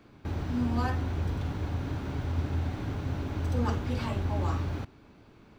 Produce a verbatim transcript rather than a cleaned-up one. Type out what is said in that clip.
มึงว่ากูหลักพี่ไทยปะวะ